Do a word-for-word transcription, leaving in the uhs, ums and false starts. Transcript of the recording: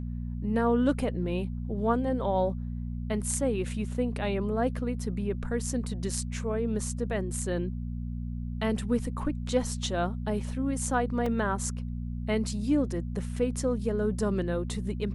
Now look at me, one and all, and say if you think I am likely to be a person to destroy Mister Benson." And with a quick gesture, I threw aside my mask and yielded the fatal yellow domino to the